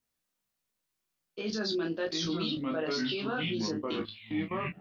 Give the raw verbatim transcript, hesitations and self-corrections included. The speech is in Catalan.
És esmentat sovint per Esteve Bizantí.